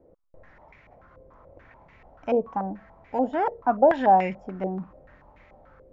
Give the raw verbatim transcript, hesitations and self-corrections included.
Эйтан, уже обожаю тебя.